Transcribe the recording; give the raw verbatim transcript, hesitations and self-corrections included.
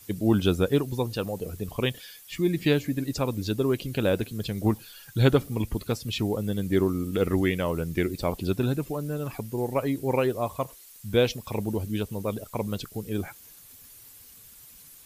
والجزائر وبزاف تاع المواضيع وحدين اخرين شويه اللي فيها شويه ديال الاثاره ديال الجدل. ولكن كالعاده كما تنقول الهدف من البودكاست ماشي هو اننا نديروا الروينه ولا نديروا اثاره الجدل، الهدف هو اننا نحضروا الراي والراي الاخر باش نقربوا لواحد وجهه نظر اللي اقرب ما تكون الى الحق.